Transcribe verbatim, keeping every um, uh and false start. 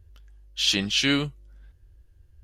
Hsinchu